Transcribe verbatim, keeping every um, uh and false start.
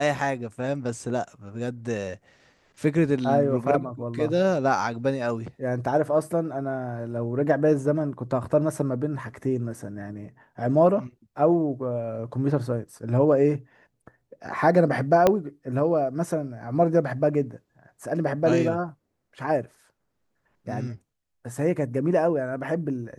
اي حاجه فاهم، بس لا بجد فكره ايوه فاهمك البروجرامينج والله. وكده لا عجباني قوي. يعني انت عارف اصلا انا لو رجع بيا الزمن كنت هختار مثلا ما بين حاجتين، مثلا يعني عمارة او كمبيوتر ساينس، اللي هو ايه، حاجة انا بحبها قوي، اللي هو مثلا عمارة دي أنا بحبها جدا. تسألني بحبها ليه ايوه. بقى؟ مش عارف يعني. امم. بس هي كانت جميلة قوي، يعني انا بحب ال-